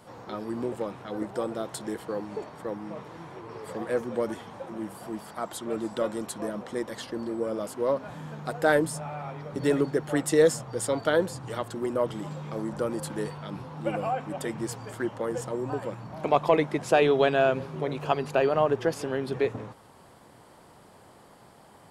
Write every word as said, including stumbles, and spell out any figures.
and we move on. And we've done that today from from from everybody. We've we've absolutely dug in today and played extremely well as well. At times, it didn't look the prettiest, but sometimes you have to win ugly, and we've done it today. And you know, we take these three points and we move on. And my colleague did say when um, when you come in today, when oh, the dressing room's a bit